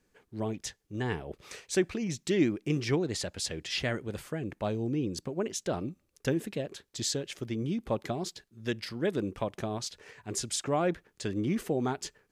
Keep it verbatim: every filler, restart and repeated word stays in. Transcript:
right now. So please do enjoy this episode, share it with a friend by all means. But when it's done, don't forget to search for the new podcast, The Driven Podcast, and subscribe to the new format,